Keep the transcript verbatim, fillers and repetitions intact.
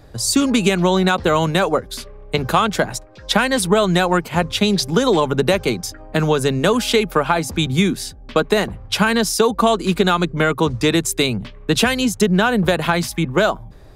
soon began rolling out their own networks. In contrast, China's rail network had changed little over the decades and was in no shape for high-speed use. But then, China's so-called economic miracle did its thing. The Chinese did not invent high-speed rail.